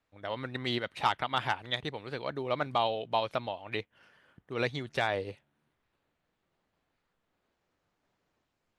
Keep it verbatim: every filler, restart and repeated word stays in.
แต่ว่ามันจะมีแบบฉากทำอาหารไงที่ผมรู้สึกว่าดูแล้วมันเบาเบาสมองดิดูแล้วฮีลใจ